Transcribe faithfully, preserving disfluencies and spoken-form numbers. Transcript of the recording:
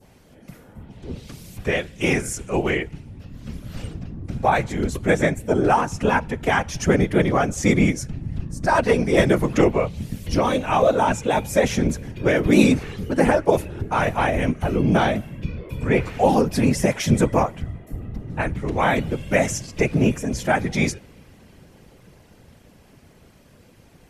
There is a way. Byju's presents the Last Lap to Catch twenty twenty-one series. Starting the end of October, join our Last Lap sessions where we, with the help of I I M alumni, break all three sections apart and provide the best techniques and strategies